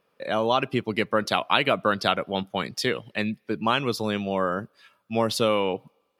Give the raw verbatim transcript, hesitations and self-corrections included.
a lot of people get burnt out. I got burnt out at one point too. And, but mine was only more, more so